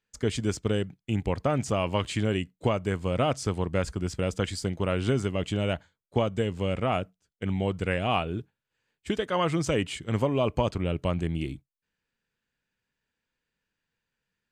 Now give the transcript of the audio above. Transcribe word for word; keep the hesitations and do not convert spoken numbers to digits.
și despre importanța vaccinării cu adevărat, să vorbească despre asta și să încurajeze vaccinarea cu adevărat, în mod real. Și uite că am ajuns aici, în valul al patrulea al pandemiei.